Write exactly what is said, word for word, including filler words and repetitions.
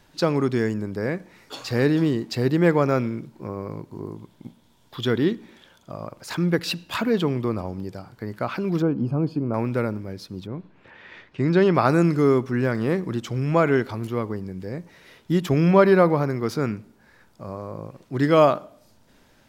장으로 되어 있는데 재림이 재림에 관한 어, 그 구절이 어, 삼백십팔 회 정도 나옵니다. 그러니까 한 구절 이상씩 나온다라는 말씀이죠. 굉장히 많은 그 분량의 우리 종말을 강조하고 있는데 이 종말이라고 하는 것은 어, 우리가